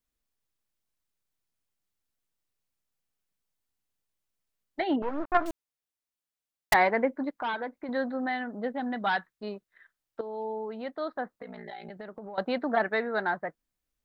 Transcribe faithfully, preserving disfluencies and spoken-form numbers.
नहीं ये सब आएगा, देख तुझे कागज के जो जो मैं जैसे हमने बात की, तो ये तो सस्ते मिल जाएंगे तेरे को बहुत, ये तू घर पे भी बना सकती